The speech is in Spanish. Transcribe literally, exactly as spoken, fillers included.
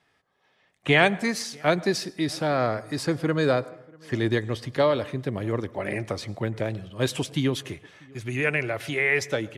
Que antes, antes esa, esa enfermedad se le diagnosticaba a la gente mayor de cuarenta, cincuenta años, ¿no? Estos tíos que vivían en la fiesta y que